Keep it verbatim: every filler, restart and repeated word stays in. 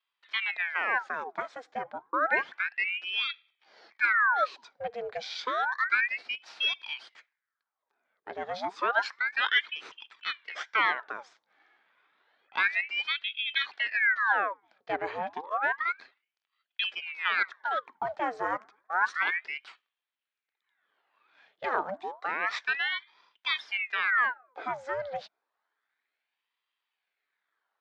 Also, das ist der Beobachter, der nicht mit dem Geschehen identifiziert ist. Weil der Regisseur des Spiels ja eigentlich nicht gestorben ist. Also dieser beobachte im Traum, der behält den Überblick, ignoriert Gott und der sagt, was handelt. Ja, und die Darsteller, das sind dann persönlich